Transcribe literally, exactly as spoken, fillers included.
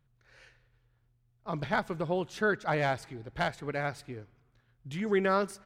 On behalf of the whole church, I ask you, the pastor would ask you, do you renounce